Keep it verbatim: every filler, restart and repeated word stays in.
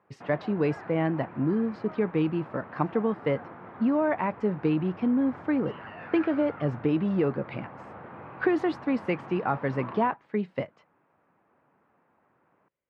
Stretchy waistband that moves with your baby for a comfortable fit, your active baby can move freely. Think of it as baby yoga pants. Cruisers three sixty offers a gap-free fit.